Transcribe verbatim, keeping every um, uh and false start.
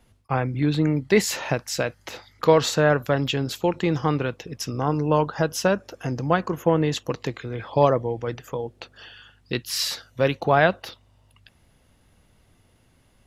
I'm using this headset, Corsair Vengeance fourteen hundred. It's an analog headset and the microphone is particularly horrible by default. It's very quiet.